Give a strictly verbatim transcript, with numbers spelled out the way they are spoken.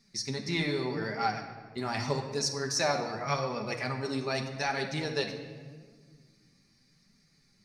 he's gonna do, or uh, you know, I hope this works out, or oh, like I don't really like that idea that